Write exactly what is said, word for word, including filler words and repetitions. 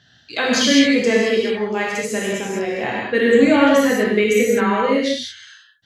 I'm sure you could dedicate your whole life to studying something like that. But if we all just had the basic knowledge